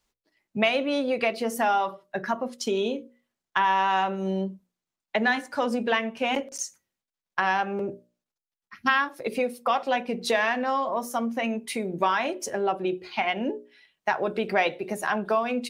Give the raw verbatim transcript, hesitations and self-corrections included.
Maybe you get yourself a cup of tea, um, a nice cozy blanket. Um, have, if you've got like a journal or something to write, a lovely pen, that would be great, because I'm going